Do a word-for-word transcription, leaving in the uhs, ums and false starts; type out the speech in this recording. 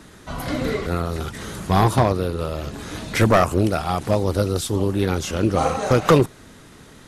嗯，王浩这个直板横打，包括它的速度、力量、旋转会更。